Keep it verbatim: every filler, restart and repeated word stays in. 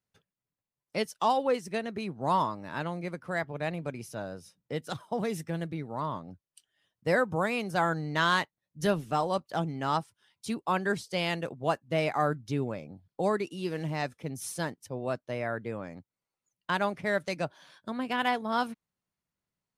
It's always going to be wrong. I don't give a crap what anybody says. It's always going to be wrong. Their brains are not developed enough to understand what they are doing or to even have consent to what they are doing. I don't care if they go, oh my God, I love